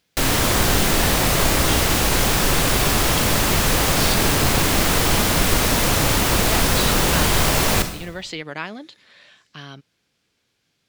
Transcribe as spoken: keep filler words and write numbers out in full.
The University of Rhode Island. Um,